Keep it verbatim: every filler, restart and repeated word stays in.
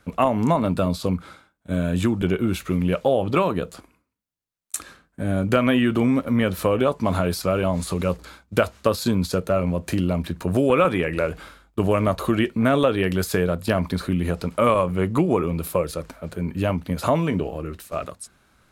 en annan än den som eh, gjorde det ursprungliga avdraget. Eh, denna E U-dom medförde att man här i Sverige ansåg att detta synsätt även var tillämpligt på våra regler, då våra nationella regler säger att jämkningsskyldigheten övergår under förutsättning att en jämkningshandling då har utfärdats.